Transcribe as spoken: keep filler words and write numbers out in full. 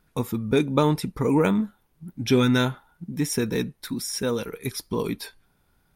of a bug bounty program, Joanna decided to sell her exploit.